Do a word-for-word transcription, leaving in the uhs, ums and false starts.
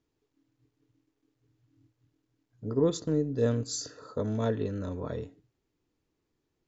грустный дэнс hammali navai